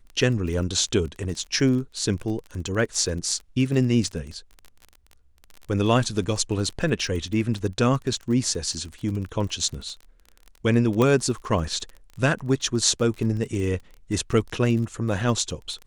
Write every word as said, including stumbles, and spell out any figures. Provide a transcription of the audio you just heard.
generally understood in its true, simple and direct sense even in these days, when the light of the gospel has penetrated even to the darkest recesses of human consciousness, when in the words of Christ, that which was spoken in the ear is proclaimed from the housetops,